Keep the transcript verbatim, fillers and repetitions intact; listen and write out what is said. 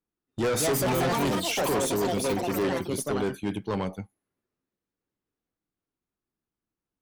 Я особенно рад видеть, что сегодня в Совете Гейки представляют ее дипломаты.